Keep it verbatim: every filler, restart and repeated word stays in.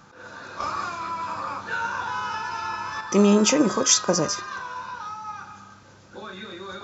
ты мне ничего не хочешь сказать